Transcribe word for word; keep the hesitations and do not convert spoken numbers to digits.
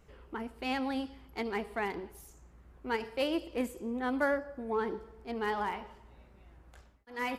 my family, and my friends. My faith is number one in my life. When I